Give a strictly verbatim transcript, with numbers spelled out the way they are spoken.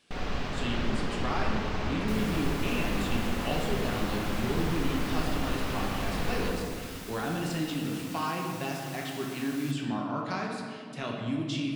So you can subscribe, leave a review, and so you can also download your unique customized podcast playlist, where I'm going to send you the five best expert interviews from our archives to help you achieve